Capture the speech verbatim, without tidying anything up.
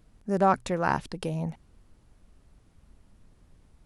The doctor laughed again.